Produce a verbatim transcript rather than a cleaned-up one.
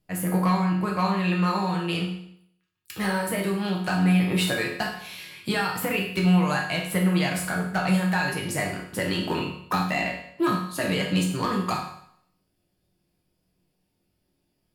ja se kuinka, on, kuinka onnellinen mä oon, niin ää, se ei tule muuttaa meidän ystävyyttä. Ja se riitti mulle, että se nujersi kannattaa ihan täysin sen, sen niin kuin kateen. No, se että mistä mä oon